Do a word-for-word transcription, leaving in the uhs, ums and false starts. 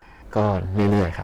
ก็เรื่อยๆครับ